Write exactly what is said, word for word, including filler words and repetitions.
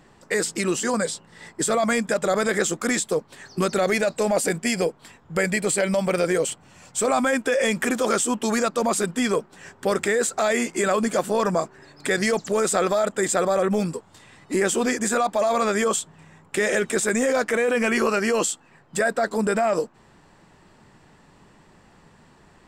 es ilusiones, y solamente a través de Jesucristo nuestra vida toma sentido. Bendito sea el nombre de Dios. Solamente en Cristo Jesús tu vida toma sentido, porque es ahí y la única forma que Dios puede salvarte y salvar al mundo. Y Jesús dice la palabra de Dios que el que se niega a creer en el Hijo de Dios ya está condenado.